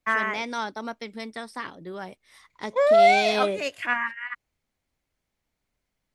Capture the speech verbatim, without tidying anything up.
ใช่ชวนแน่นอนต้องมาเป็นเพื่อนเจ้าสาวด้วยโอเคโอเคค่ะ